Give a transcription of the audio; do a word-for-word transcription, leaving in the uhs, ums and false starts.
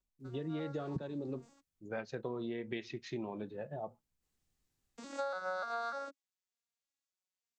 यार ये जानकारी मतलब वैसे तो ये बेसिक सी नॉलेज है आप।